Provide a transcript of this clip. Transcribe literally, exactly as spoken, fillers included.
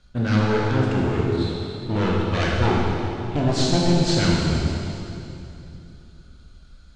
An hour afterwards, lulled by hope, he was sleeping soundly.